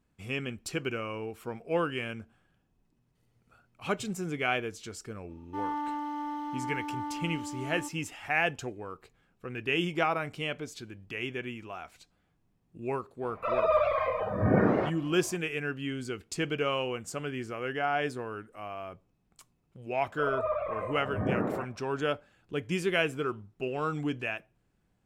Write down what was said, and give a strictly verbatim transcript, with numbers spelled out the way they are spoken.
him and Thibodeau from Oregon, Hutchinson's a guy that's just going to work. He's going to continue. He has, he's had to work from the day he got on campus to the day that he left. Work, work, work. You listen to interviews of Thibodeau and some of these other guys, or uh, Walker or whoever, you know, from Georgia. Like, these are guys that are born with that